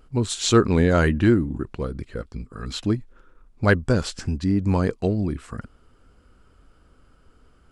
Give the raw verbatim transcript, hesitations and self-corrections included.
"Most certainly I do," replied the captain earnestly. "My best, indeed my only friend."